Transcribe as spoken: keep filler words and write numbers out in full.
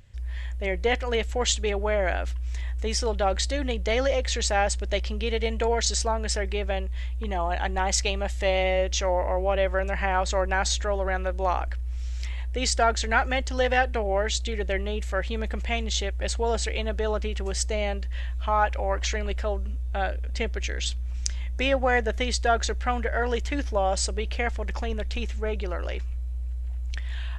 They are definitely a force to be aware of. These little dogs do need daily exercise, but they can get it indoors as long as they're given, you know, a, a nice game of fetch or, or whatever in their house, or a nice stroll around the block. These dogs are not meant to live outdoors due to their need for human companionship, as well as their inability to withstand hot or extremely cold uh, temperatures. Be aware that these dogs are prone to early tooth loss, so be careful to clean their teeth regularly.